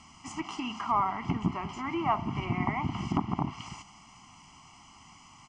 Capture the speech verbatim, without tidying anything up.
Here's the key card, because Doug's already up there.